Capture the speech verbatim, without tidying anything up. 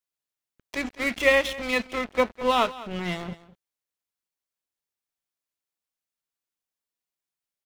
Ты включаешь мне только платные.